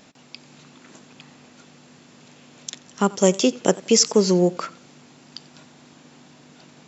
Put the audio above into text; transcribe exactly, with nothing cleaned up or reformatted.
оплатить подписку звук